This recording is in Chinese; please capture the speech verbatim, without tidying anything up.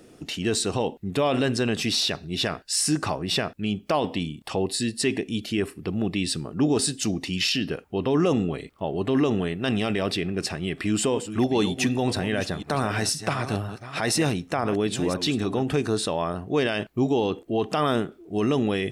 题的时候，你都要认真的去想一下，思考一下，你到底投资这个 E T F 的目的是什么？如果是主题式的，我都认为、哦、我都认为那你要了解那个产业，比如说如果以军工产业来讲，当然还是大的，还是要以大的为主啊，进可攻退可守啊。未来如果我当然我认为